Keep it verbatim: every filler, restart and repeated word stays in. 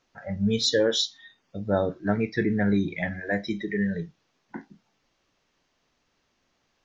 and measures about longitudinally and latitudinally.